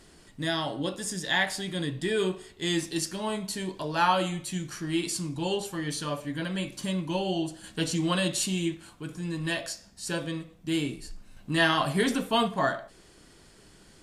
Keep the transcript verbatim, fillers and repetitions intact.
Now, what this is actually going to do is it's going to allow you to create some goals for yourself. You're going to make ten goals that you want to achieve within the next seven days. Now, here's the fun part.